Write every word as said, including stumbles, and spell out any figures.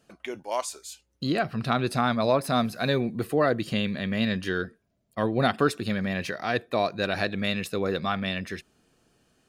good bosses. Yeah, from time to time. A lot of times, I know before I became a manager, or when I first became a manager, I thought that I had to manage the way that my managers